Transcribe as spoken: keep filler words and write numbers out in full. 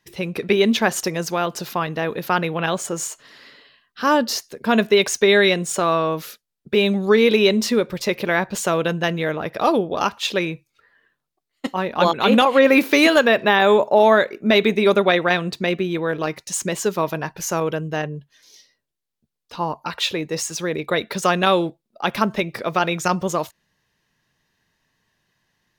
I think it'd be interesting as well to find out if anyone else has had th- kind of the experience of being really into a particular episode and then you're like, oh, actually, I, I'm, I'm not really feeling it now. Or maybe the other way around, maybe you were like dismissive of an episode and then thought, actually, this is really great. Because I know I can't think of any examples of